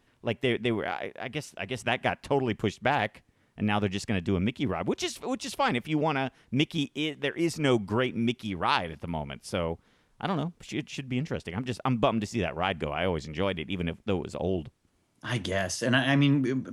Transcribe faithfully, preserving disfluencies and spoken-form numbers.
Like they they were. I, I guess I guess that got totally pushed back, and now they're just going to do a Mickey ride, which is which is fine if you want to Mickey. It, there is no great Mickey ride at the moment, so I don't know. It should be interesting. I'm just I'm bummed to see that ride go. I always enjoyed it, even if though it was old. I guess, and I, I mean,